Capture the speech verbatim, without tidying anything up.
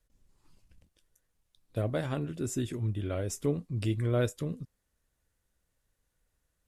Dabei handelt es sich um die Leistung, Gegenleistung